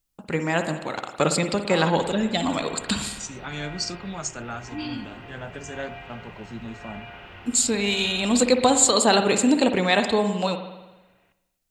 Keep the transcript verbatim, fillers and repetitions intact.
la primera temporada, pero siento que las otras ya no me gustan. Sí, a mí me gustó como hasta la segunda. Ya la tercera tampoco fui muy fan. Sí, no sé qué pasó, o sea, la, pri- siento que la primera estuvo muy